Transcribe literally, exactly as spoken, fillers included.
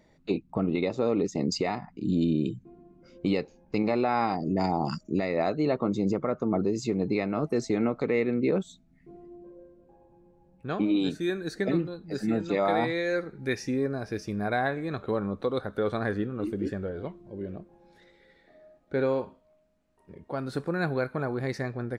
eh, cuando llegue a su adolescencia y, y ya tenga la, la, la edad y la conciencia para tomar decisiones, diga, no, decido no creer en Dios. No, y deciden, es que no, no, deciden no lleva... creer, deciden asesinar a alguien, aunque bueno, no todos los ateos son asesinos, no estoy diciendo eso, obvio no. Pero cuando se ponen a jugar con la Ouija y se dan cuenta